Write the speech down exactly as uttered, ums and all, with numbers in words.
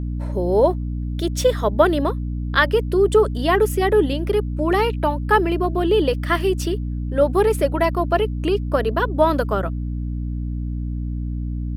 ହୋ, କିଛି ହବନି ମ। ଆଗେ ତୁ ଯୋଉ ଇଆଡୁ ସିଆଡୁ ଲିଙ୍କ୍‌ରେ ପୁଳାଏ ଟଙ୍କା ମିଳିବ ବୋଲି ଲେଖା ହେଇଛି, ଲୋଭରେ ସେଗୁଡ଼ାକ ଉପରେ କ୍ଲିକ୍ କରିବା ବନ୍ଦ କର।